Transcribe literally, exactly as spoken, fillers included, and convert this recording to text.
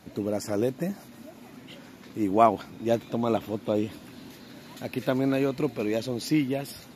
tu brazalete y wow, ya te toma la foto ahí. Aquí también hay otro, pero ya son sillas